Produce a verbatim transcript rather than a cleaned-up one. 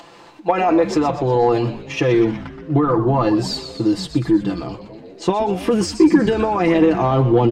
why not mix it up a little and show you where it was for the speaker demo. So for the speaker demo, I had it on one